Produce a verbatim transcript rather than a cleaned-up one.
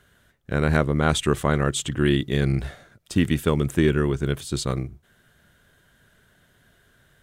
And I have a Master of Fine Arts degree in T V, film, and theater with an emphasis on